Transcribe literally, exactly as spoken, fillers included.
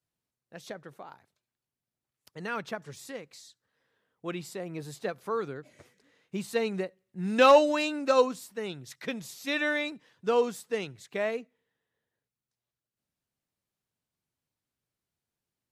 That's chapter five. And now in chapter six, what he's saying is a step further. He's saying that knowing those things, considering those things, okay?